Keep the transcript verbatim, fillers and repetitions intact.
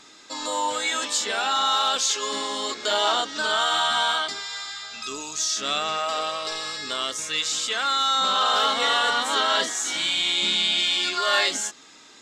Чашу до дна, душа насыщается силой.